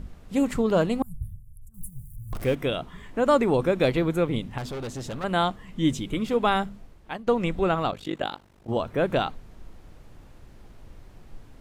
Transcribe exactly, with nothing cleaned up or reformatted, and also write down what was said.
又出了另外一本叫做《我哥哥》。那到底《我哥哥》这部作品他说的是什么呢？一起听书吧。安东尼布朗老师的《我哥哥》。